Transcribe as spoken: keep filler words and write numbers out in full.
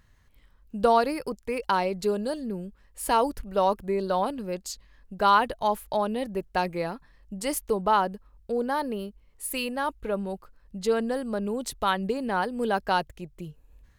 ਦੌਰੇ ਉੱਤੇ ਆਏ ਜਨਰਲ ਨੂੰ ਸਾਊਥ ਬਲਾਕ ਦੇ ਲਾਅਨ ਵਿੱਚ ਗਾਰਡ ਆਫ਼ ਆਨਰ ਦਿੱਤਾ ਗਿਆ, ਜਿਸ ਤੋਂ ਬਾਅਦ ਉਨ੍ਹਾਂ ਨੇ ਸੈਨਾ ਪ੍ਰਮੁੱਖ ਜਨਰਲ ਮਨੋਜ ਪਾਂਡੇ ਨਾਲ ਮੁਲਾਕਾਤ ਕੀਤੀ।